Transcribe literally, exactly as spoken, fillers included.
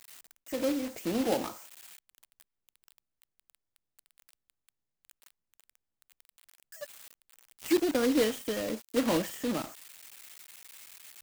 这东西是苹果嘛？这个东西是西红柿嘛？